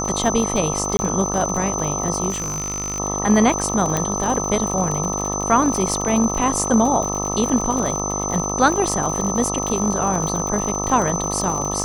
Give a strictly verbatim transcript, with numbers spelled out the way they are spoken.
The chubby face didn't look up brightly, as usual. And the next moment, without a bit of warning, Phronsie sprang past them all, even Polly, and flung herself into Mister King's arms in a perfect torrent of sobs.